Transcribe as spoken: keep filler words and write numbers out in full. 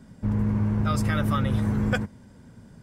That was kind of funny.